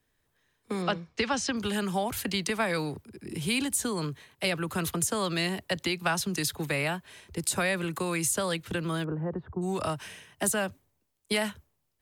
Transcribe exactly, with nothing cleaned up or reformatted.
Mm. Og det var simpelthen hårdt, fordi det var jo hele tiden, at jeg blev konfronteret med, at det ikke var, som det skulle være. Det tøj, jeg ville gå i, sad ikke på den måde, jeg ville have det skulle. Og altså, ja,